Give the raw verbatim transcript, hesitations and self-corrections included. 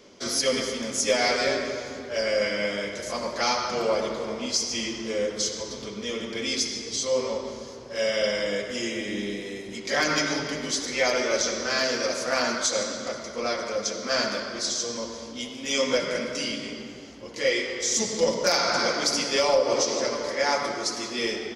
Istituzioni finanziarie eh, che fanno capo agli economisti, eh, soprattutto neoliberisti, che sono eh, i, i grandi gruppi industriali della Germania e della Francia, in particolare della Germania. Questi sono i neomercantili, okay? Supportati da questi ideologi che hanno creato queste idee